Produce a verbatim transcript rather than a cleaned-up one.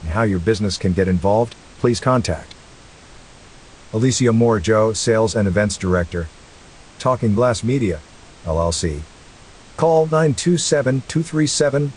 How your business can get involved, please contact Alicia Moore-Jo, Sales and Events Director, Talking Glass Media, L L C. Call nine two seven, two three seven,